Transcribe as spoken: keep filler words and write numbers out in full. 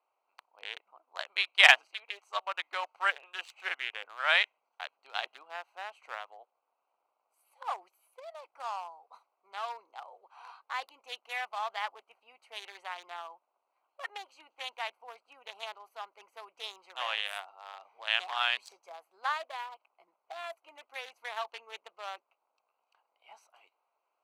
Wait, let me guess. You need someone to go print and distribute it, right? I do, I do have fast travel. So cynical. No, no. I can take care of all that with the few traders I know. What makes you think I'd force you to handle something so dangerous? Oh, yeah, uh, landmines. You should just lie back and bask in the praise for helping with the book. Yes, I